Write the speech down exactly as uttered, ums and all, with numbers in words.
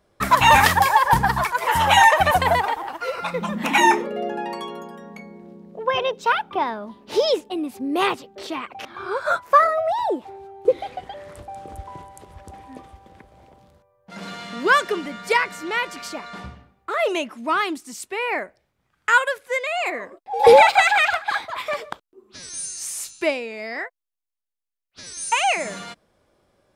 Where did Jack go? He's in his magic shack. Follow me. Welcome to Jack's Magic Shack. I make rhymes to spare out of thin air. Spare air.